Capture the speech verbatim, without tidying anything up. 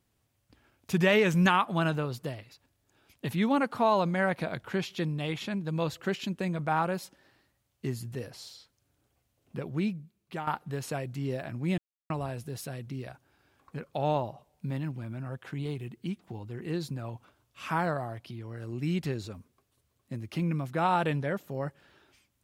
Today is not one of those days. If you want to call America a Christian nation, the most Christian thing about us is this, that we got this idea and we internalized this idea that all men and women are created equal. There is no hierarchy or elitism in the kingdom of God, and therefore